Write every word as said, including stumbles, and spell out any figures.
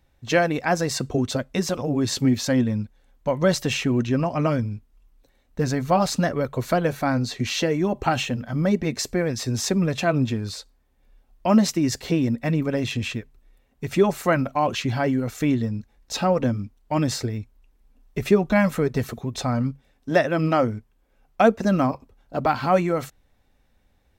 journey as a supporter isn't always smooth sailing, but rest assured you're not alone. There's a vast network of fellow fans who share your passion and may be experiencing similar challenges. Honesty is key in any relationship. If your friend asks you how you are feeling, tell them honestly. If you're going through a difficult time, let them know. Opening up about how you are